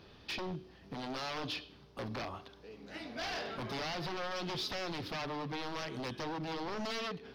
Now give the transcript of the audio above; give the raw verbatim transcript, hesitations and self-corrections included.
in the knowledge of God. Amen. That the eyes of our understanding, Father, will be enlightened, that they will be illuminated